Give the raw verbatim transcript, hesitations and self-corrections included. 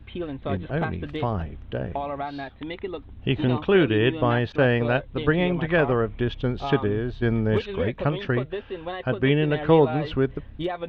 peeling, so I just plastered it all around that to make it look. He concluded by saying that the bringing together of distant cities in this great country had been in accordance with the